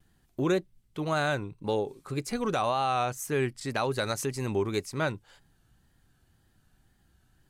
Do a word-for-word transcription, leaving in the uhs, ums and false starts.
오랫동안 뭐 그게 책으로 나왔을지 나오지 않았을지는 모르겠지만